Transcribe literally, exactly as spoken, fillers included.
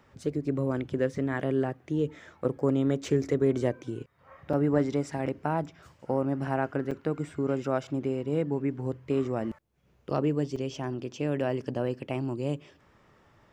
से, क्योंकि भवानी की इधर से नारियल लागती है और कोने में छिलते बैठ जाती है। तो अभी बज रहे साढ़े पाँच और मैं बाहर आकर देखता हूँ कि सूरज रोशनी दे रहे, वो भी बहुत तेज़ वाली। तो अभी बज रहे शाम के छः और दिवाली का दवाई का टाइम हो गया है।